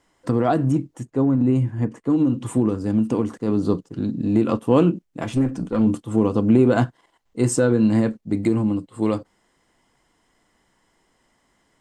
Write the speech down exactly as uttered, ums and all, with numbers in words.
طب العقد دي بتتكون ليه؟ هي بتتكون من الطفولة زي ما انت قلت كده بالظبط. ليه الأطفال؟ عشان هي بتبقى من الطفولة. طب ليه بقى؟ ايه السبب ان هي بتجيلهم من الطفولة؟